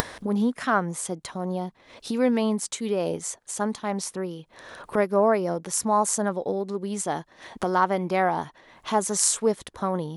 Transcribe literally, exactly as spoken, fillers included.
"When he comes," said Tonia, "he remains two days, sometimes three. Gregorio, the small son of old Luisa, the lavandera, has a swift pony.